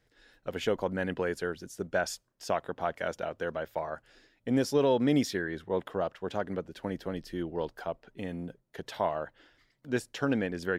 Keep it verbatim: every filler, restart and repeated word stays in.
of a show called Men in Blazers. It's the best soccer podcast out there by far. In this little mini-series, World Corrupt, we're talking about the twenty twenty-two World Cup in Qatar. This tournament is very